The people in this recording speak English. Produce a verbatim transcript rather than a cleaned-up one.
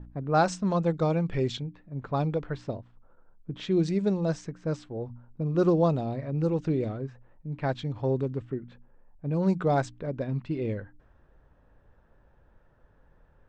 At last the mother got impatient and climbed up herself, but she was even less successful than Little One-Eye and Little Three-Eyes in catching hold of the fruit, and only grasped at the empty air.